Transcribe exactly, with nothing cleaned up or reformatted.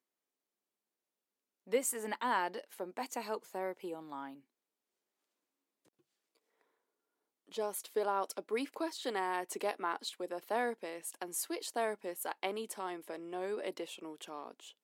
This is an ad from BetterHelp Therapy Online. Just fill out a brief questionnaire to get matched with a therapist and switch therapists at any time for no additional charge.